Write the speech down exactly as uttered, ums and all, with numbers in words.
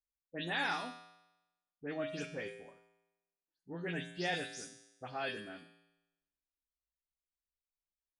And now, they want you to pay for it. We're going to jettison the Hyde Amendment.